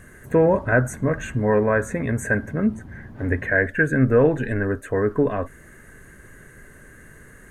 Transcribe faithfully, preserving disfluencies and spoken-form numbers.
Stowe adds much moralizing and sentiment, and the characters indulge in a rhetorical outburst.